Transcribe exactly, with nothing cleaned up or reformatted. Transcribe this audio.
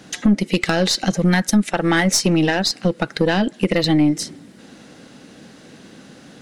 pontificals adornats amb fermalls similars al pectoral i tres anells.